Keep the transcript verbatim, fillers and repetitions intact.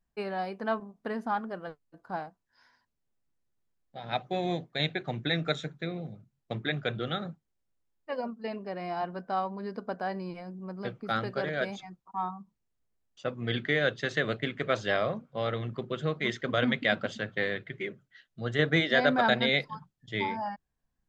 दे रहा है, इतना परेशान कर रखा है। आप कहीं पे कंप्लेन कर सकते हो, कंप्लेन कर दो ना। क्या कंप्लेन करें यार, बताओ, मुझे तो पता नहीं है मतलब एक किस काम पे करे, करते अच्छा, हैं। हाँ। सब मिलके अच्छे से वकील के पास जाओ और उनको पूछो कि इसके बारे में क्या कर सकते हैं, क्योंकि मुझे भी नहीं ज्यादा पता मैम ने नहीं है। जी। सोचा है,